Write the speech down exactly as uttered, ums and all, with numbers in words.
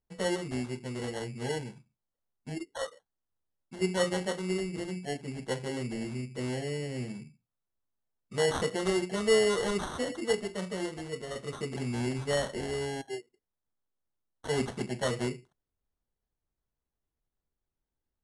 saudosismo quando era mais novo, e, e o Brasil acaba me lembrando um pouco de Tartarugas, então... Nossa, quando, quando eu, eu sei que vai ter Tartarugas agora pra sobremesa, eu... Eu, desculpa, fazer.